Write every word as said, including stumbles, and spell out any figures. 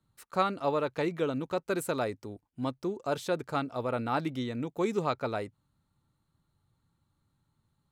ಖಾನ್ ಅವರ ಕೈಗಳನ್ನು ಕತ್ತರಿಸಲಾಯಿತು ಮತ್ತು ಅರ್ಷದ್ ಖಾನ್ ಅವರ ನಾಲಿಗೆಯನ್ನು ಕೊಯ್ದುಹಾಕಲಾಯಿತು.